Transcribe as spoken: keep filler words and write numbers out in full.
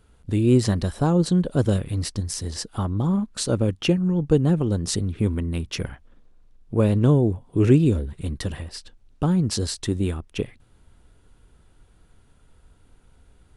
These and a thousand other instances are marks of a general benevolence in human nature, where no real interest binds us to the object.